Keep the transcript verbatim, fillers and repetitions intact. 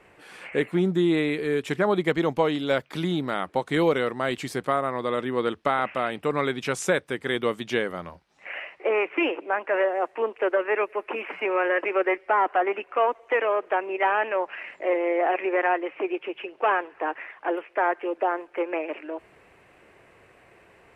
E quindi eh, cerchiamo di capire un po' il clima. Poche ore ormai ci separano dall'arrivo del Papa, intorno alle diciassette credo a Vigevano. Eh, sì, manca appunto davvero pochissimo all'arrivo del Papa. L'elicottero da Milano eh, arriverà alle sedici e cinquanta allo stadio Dante Merlo.